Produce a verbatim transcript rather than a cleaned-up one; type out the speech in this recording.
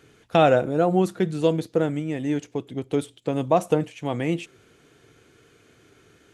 Cara, a melhor música de zombies pra mim ali, eu, tipo, eu tô escutando bastante ultimamente.